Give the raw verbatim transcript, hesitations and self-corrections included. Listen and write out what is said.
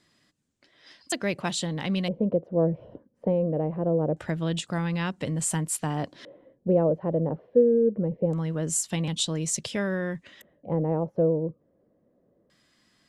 That's a great question. I mean, I think it's worth saying that I had a lot of privilege growing up in the sense that we always had enough food, my family was financially secure, and I also